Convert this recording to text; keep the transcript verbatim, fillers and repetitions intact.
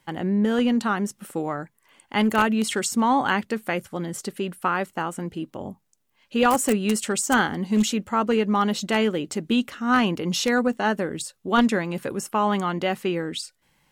a million times before, and God used her small act of faithfulness to feed five thousand people. He also used her son, whom she'd probably admonished daily, to be kind and share with others, wondering if it was falling on deaf ears.